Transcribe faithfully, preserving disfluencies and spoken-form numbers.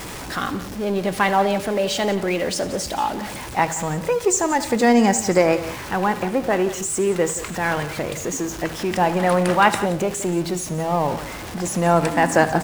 com. And you can find all the information and breeders of this dog. Excellent. Thank you so much for joining us today. I want everybody to see this darling face. This is a cute dog. You know, when you watch Winn-Dixie, you just know, you just know that that's a, a